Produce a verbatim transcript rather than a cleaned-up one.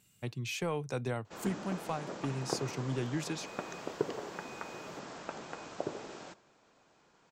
Ratings show that there are three point five billion social media users